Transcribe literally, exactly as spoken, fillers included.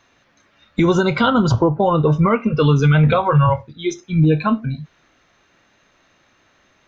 He was an economist, proponent of mercantilism, and governor of the East India Company.